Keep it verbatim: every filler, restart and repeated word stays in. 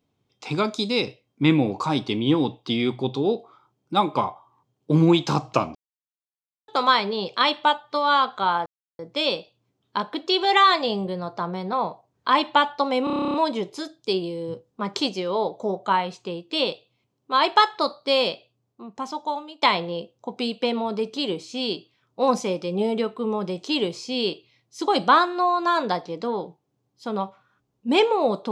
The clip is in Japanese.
手書きでメモを書いてみようっていうことをなんか思い立ったんだ。ちょっと前に iPad ワーカーでアクティブラーニングのための iPad メモ術っていう、まあ、記事を公開していて、まあ、iPad ってパソコンみたいにコピーペもできるし、音声で入力もできるし、すごい万能なんだけど、そのメモを取